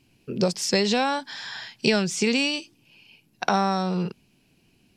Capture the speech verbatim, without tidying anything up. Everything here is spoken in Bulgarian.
доста свежа, имам сили. А,